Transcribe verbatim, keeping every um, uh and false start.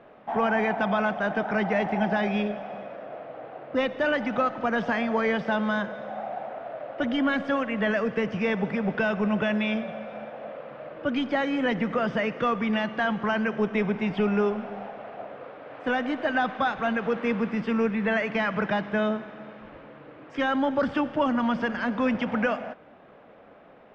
keluarga Tabalat atau kerajaan Singasari. Betalah juga kepada saing waya sama. Pergi masuk di dalam utara Bukit Buka Gunung Gane. Pergi carilah juga seekor binatang pelanduk putih-putih sulu. Selagi tak dapat pelanduk putih-putih sulu di dalam ikan berkata, "Kamu bersumpah nama San Agung Cipedok